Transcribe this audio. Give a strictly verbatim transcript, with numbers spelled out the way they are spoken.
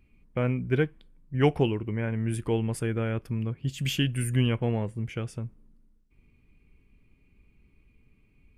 Ben direkt yok olurdum yani müzik olmasaydı hayatımda. Hiçbir şey düzgün yapamazdım şahsen.